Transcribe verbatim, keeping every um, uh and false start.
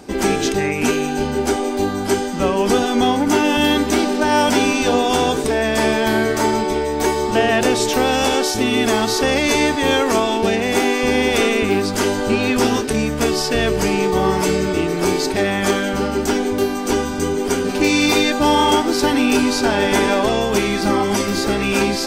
each day. Though the moment be cloudy or fair, let us trust in our Savior always. He will keep us, everyone, in His care. Keep on the sunny side, always on the sunny side.